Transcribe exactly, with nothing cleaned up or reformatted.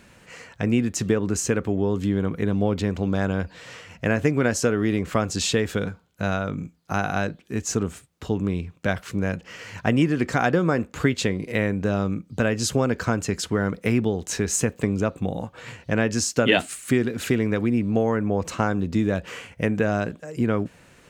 I needed to be able to set up a worldview in a, in a more gentle manner. And I think when I started reading Francis Schaeffer, um, I, I, it sort of pulled me back from that. I needed a, I don't mind preaching, and um, but I just want a context where I'm able to set things up more. And I just started yeah. feel, feeling that we need more and more time to do that. And, uh, you know,